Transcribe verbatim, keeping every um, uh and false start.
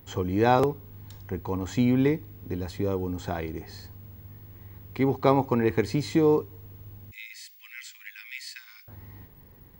consolidado, reconocible de la ciudad de Buenos Aires. ¿Qué buscamos con el ejercicio? Es poner sobre la mesa